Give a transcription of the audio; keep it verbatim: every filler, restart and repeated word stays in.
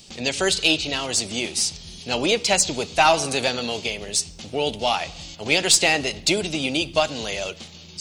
in their first eighteen hours of use. Now, we have tested with thousands of M M O gamers worldwide, and we understand that due to the unique button layout,